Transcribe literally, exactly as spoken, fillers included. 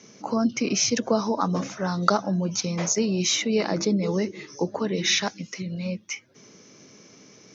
konti ishyirwaho amafaranga umugenzi yishyuye agenewe gukoresha interineti